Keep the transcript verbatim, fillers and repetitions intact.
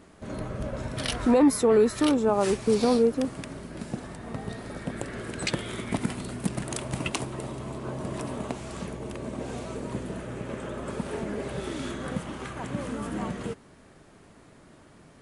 Puis même sur le saut, genre avec les jambes et tout.